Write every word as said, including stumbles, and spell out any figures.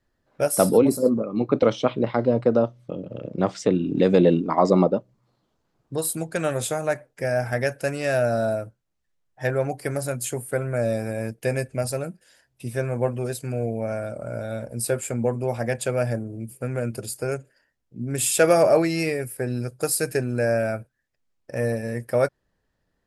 طب بس قول لي، طيب ممكن ترشح لي حاجة كده في نفس الليفل العظمة ده؟ بص ممكن ارشح لك آه، حاجات تانية حلوة. ممكن مثلا تشوف فيلم تينت مثلا. في فيلم برضو اسمه انسبشن، برضو حاجات شبه الفيلم انترستيلر، مش شبهه قوي في قصة ال- آه، الكواكب.